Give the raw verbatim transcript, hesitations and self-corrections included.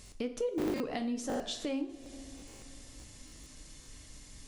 It didn't do any such thing.